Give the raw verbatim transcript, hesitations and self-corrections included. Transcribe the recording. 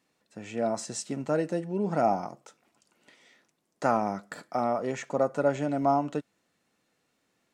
Takže já si s tím tady teď budu hrát. Tak a je škoda teda, že nemám teď